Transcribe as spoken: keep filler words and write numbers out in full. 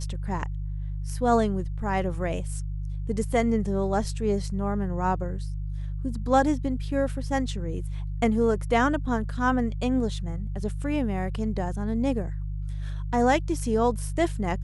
aristocrat, swelling with pride of race, the descendant of illustrious Norman robbers, whose blood has been pure for centuries, and who looks down upon common Englishmen as a free American does on a nigger. I like to see old Stiffneck